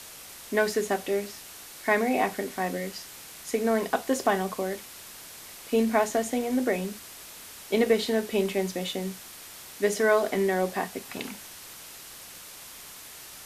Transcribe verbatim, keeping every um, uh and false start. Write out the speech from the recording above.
nociceptors, primary afferent fibers, signaling up the spinal cord, pain processing in the brain, inhibition of pain transmission, visceral and neuropathic pain.